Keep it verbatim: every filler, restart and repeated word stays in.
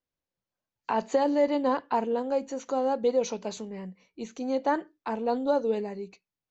Atzealderena harlangaitzezkoa da bere osotasunean, izkinetan harlandua duelarik.